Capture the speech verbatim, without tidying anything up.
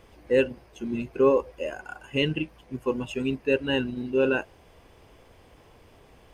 Ernst suministró a Heinrich información interna del mundo de la